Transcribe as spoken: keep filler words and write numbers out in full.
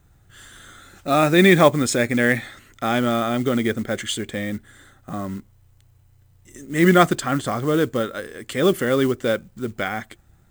Uh, they need help in the secondary. I'm uh, I'm going to get them Patrick Surtain. Um, maybe not the time to talk about it, but uh, Caleb Farley with that the back